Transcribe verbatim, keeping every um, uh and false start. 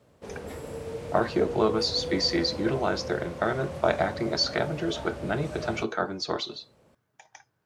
"Archaeoglobus" species utilize their environment by acting as scavengers with many potential carbon sources.